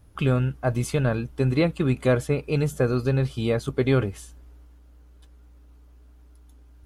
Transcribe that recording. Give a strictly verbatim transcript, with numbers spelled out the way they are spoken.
Un núcleo adicional tendría que ubicarse en estados de energía superiores.